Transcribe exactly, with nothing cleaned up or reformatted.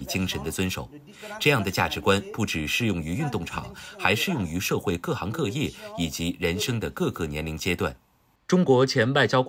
精神的遵守。这样的价值观不只适用于运动场，还适用于社会各行各业以及人生的各个年龄阶段。中国前外交